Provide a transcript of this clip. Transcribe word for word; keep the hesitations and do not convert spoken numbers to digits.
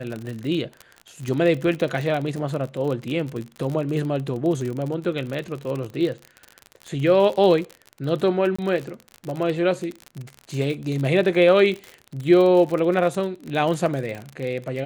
del, del día. Yo me despierto casi a las mismas horas todo el tiempo y tomo el mismo autobús. Yo me monto en el metro todos los días. Si yo hoy no tomo el metro, vamos a decirlo así, imagínate que hoy yo por alguna razón la onza me deja, que para llegar